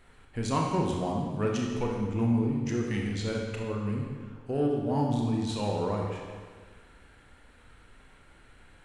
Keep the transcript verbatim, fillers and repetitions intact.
His uncle is one, Reggie put in gloomily, jerking his head toward me. Old Walmsley's all right.